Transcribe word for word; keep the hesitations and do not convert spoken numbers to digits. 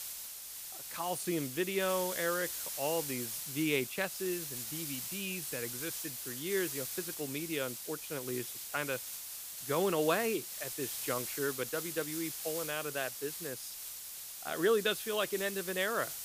Coliseum Video, Eric, all these V H S's and D V Ds that existed for years. You know, physical media, unfortunately, is just kind of going away at this juncture. But W W E pulling out of that business uh, really does feel like an end of an era.